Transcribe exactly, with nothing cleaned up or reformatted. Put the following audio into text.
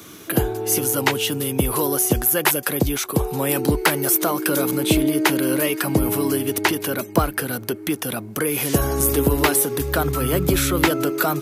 Сів замучений мій голос, як зек за крадіжку. Моє блукання сталкера, вночі літери рейками вели від Пітера Паркера до Пітера Брейгеля. Здивувався декан, бо як дійшов я до Канта.